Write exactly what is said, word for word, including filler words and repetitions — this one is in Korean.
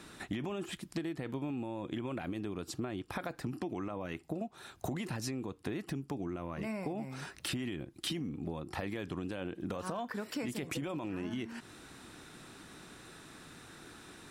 일본 음식들이 대부분 뭐 일본 라면도 그렇지만 이 파가 듬뿍 올라와 있고 고기 다진 것들이 듬뿍 올라와 있고 네. 길, 김, 뭐 달걀 노른자를 넣어서 아, 이렇게 비벼 먹는 이